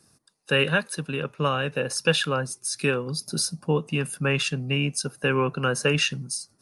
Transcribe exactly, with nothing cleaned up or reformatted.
They actively apply their specialized skills to support the information needs of their organizations.